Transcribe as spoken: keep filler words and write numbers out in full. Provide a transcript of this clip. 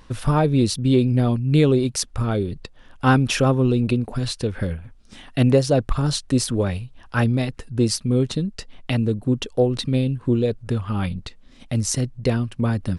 The five years being now nearly expired, I am traveling in quest of her, and as I passed this way, I met this merchant and the good old man who led the hind, and sat down by them.